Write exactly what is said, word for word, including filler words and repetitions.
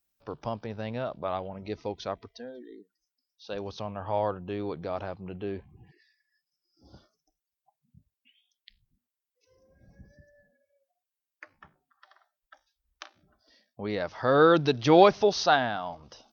or pump anything up, but I want to give folks opportunity, say what's on their heart, or do what God have them to do. We have heard the joyful sound.